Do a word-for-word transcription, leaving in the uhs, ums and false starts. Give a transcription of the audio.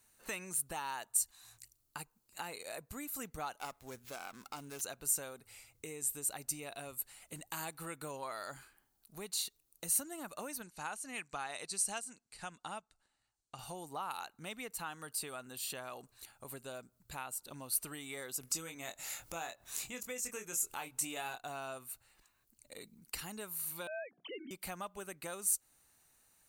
things that I, I, I briefly brought up with them on this episode is this idea of an egregore, which is something I've always been fascinated by. It just hasn't come up a whole lot. Maybe a time or two on this show over the past almost three years of doing it. But you know, it's basically this idea of uh, kind of uh, you come up with a ghost